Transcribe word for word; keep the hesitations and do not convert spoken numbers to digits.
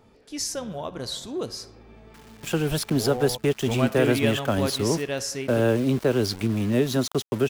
Que são obras suas? Przede wszystkim zabezpieczyć interes mieszkańców, interes gminy, w związku z powyższym